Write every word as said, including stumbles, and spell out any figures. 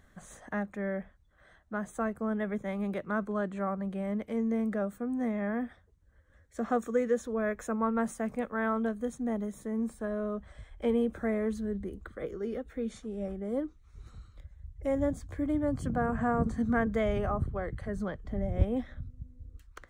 after my cycle and everything and get my blood drawn again, and then go from there. So hopefully this works. I'm on my second round of this medicine, so any prayers would be greatly appreciated. And that's pretty much about how my day off work has went today.